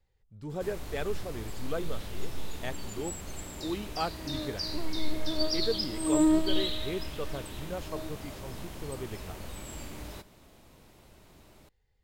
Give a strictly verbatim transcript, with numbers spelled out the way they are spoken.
দু হাজার তেরো সালের জুলাই মাসে এক লোক ওই আর্ট লিখে রাখে। এটা দিয়ে কম্পিউটারে হেট তথা ঘৃণা শব্দটি সংক্ষিপ্তভাবে লেখা হয়।